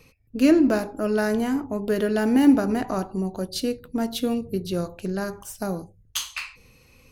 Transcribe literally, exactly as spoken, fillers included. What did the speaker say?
Gilbert Oulanya obedo lamemba me ot moko cik macung pi jo kilak South.